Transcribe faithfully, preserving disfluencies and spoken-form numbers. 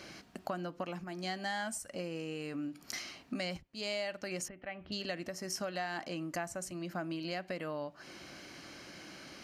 Cuando por las mañanas eh, me despierto y estoy tranquila, ahorita estoy sola en casa sin mi familia, pero